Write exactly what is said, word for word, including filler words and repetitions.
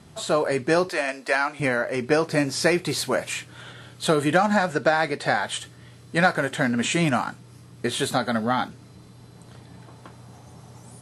So a built-in, down here, a built-in safety switch. So if you don't have the bag attached, you're not going to turn the machine on. It's just not going to run.